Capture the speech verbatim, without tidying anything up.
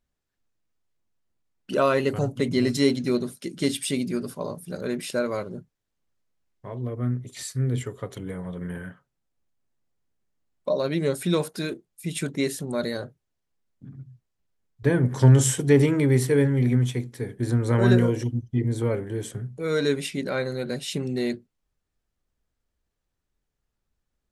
Bir aile Ben komple bilmiyorum. geleceğe gidiyordu, ge- geçmişe gidiyordu falan filan. Öyle bir şeyler vardı. Vallahi ben ikisini de çok hatırlayamadım ya. Vallahi bilmiyorum. Phil of the Future diyesim var ya. Değil mi? Konusu dediğin gibi ise benim ilgimi çekti. Bizim zaman Öyle yolculuğu şeyimiz var biliyorsun. öyle bir şeydi aynen öyle. Şimdi